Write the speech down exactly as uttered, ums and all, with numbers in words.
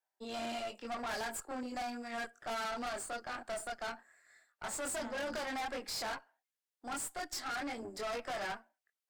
नाहीये किंवा मलाच कोणी नाही मिळत का, मग असं का तसं का, असं सगळं करण्यापेक्षा मस्त छान एन्जॉय करा.